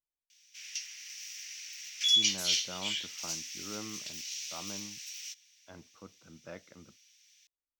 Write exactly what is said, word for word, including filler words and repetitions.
He knelt down to find Urim and Thummim and put them back in the